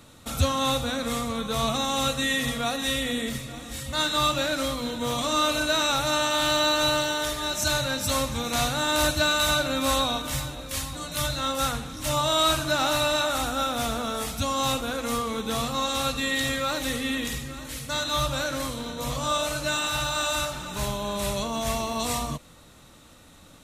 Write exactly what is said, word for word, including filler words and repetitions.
تو برو دادی ولی من آبرو بردم، سر سفره در با نون و نمک خوردم. تو آبرو دادی ولی من آبرو